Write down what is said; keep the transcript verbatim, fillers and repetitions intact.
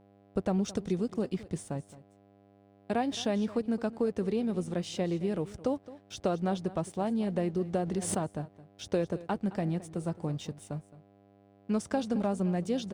потому что привыкла их писать. Раньше они хоть на какое-то время возвращали веру в то, что однажды послания дойдут до адресата, что этот ад наконец-то закончится. Но с каждым разом надежда